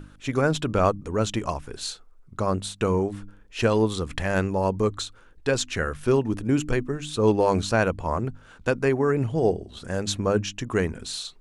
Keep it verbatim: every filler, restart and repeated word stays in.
She glanced about the rusty office. Gaunt stove, shelves of tan law books, desk chair filled with newspapers so long sat upon that they were in holes and smudged to grayness.